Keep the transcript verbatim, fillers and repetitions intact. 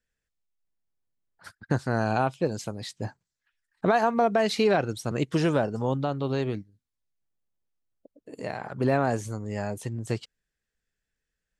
Aferin sana işte. Ben, ama ben şeyi verdim sana. İpucu verdim. Ondan dolayı bildin. Ya bilemezdin onu ya. Senin zeka